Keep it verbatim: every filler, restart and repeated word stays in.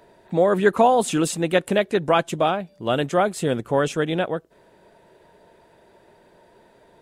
More of your calls. You're listening to Get Connected, brought to you by London Drugs here in the Corus Radio Network.